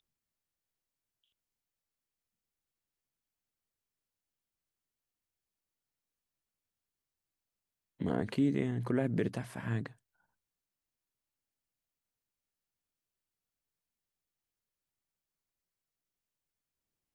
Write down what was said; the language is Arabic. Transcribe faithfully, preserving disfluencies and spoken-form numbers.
ما اكيد يعني كل واحد بيرتاح في حاجة.